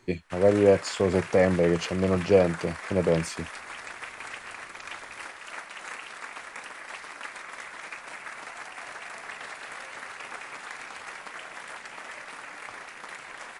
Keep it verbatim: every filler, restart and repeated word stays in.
Sì, magari verso settembre che c'è meno gente, che ne pensi?